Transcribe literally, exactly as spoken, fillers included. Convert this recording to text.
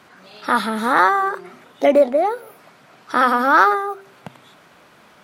Ha ha ha. Ha ha ha.